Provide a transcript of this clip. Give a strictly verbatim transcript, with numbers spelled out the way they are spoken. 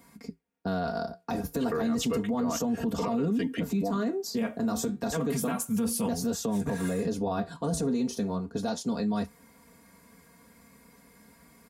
Uh, I feel like I listened to one guy, song called Home a few want... times, yeah, and that's a that's no, a good song. That's the song. That's the song, probably is why. Oh, that's a really interesting one because that's not in my.